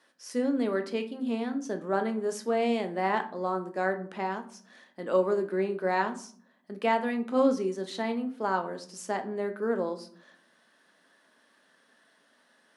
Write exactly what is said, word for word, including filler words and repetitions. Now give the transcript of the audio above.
Soon they were taking hands and running this way and that along the garden paths and over the green grass, and gathering posies of shining flowers to set in their girdles